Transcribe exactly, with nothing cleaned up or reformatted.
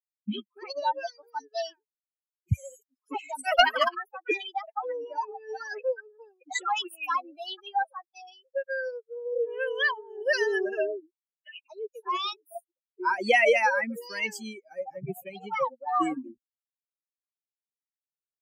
Sunbathing or something. Are you French? Uh, yeah, yeah, I'm Frenchy. I, I'm a Frenchy baby.